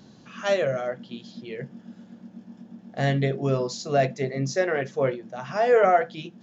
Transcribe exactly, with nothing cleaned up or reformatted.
hierarchy here, and it will select it and center it for you. The hierarchy